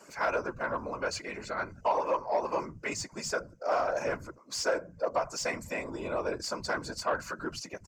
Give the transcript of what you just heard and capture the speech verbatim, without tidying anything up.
I've had other paranormal investigators on. All of them, all of them basically said uh, have said about the same thing. You know, that sometimes it's hard for groups to get